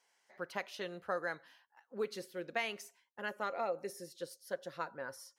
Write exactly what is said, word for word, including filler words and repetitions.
protection program, which is through the banks. And I thought, oh, this is just such a hot mess.